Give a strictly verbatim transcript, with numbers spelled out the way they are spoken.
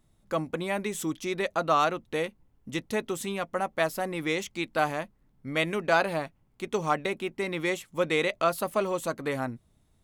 ਕੰਪਨੀਆਂ ਦੀ ਸੂਚੀ ਦੇ ਅਧਾਰ ਉੱਤੇ ਜਿੱਥੇ ਤੁਸੀਂ ਆਪਣਾ ਪੈਸਾ ਨਿਵੇਸ਼ ਕੀਤਾ ਹੈ, ਮੈਨੂੰ ਡਰ ਹੈ ਕਿ ਤੁਹਾਡੇ ਕੀਤੇ ਨਿਵੇਸ਼ ਵਧੇਰੇ ਅਸਫ਼ਲ ਹੋ ਸਕਦੇ ਹਨ।